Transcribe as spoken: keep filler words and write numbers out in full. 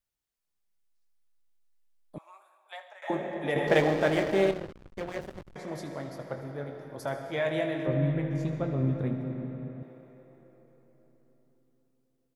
Pregun- Le preguntaría qué, qué voy a hacer en los próximos cinco años a partir de ahorita. O sea, ¿qué haría en el dos mil veinticinco al dos mil treinta?